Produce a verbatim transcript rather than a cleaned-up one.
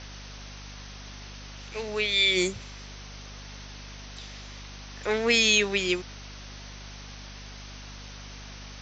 Oui. Oui, oui.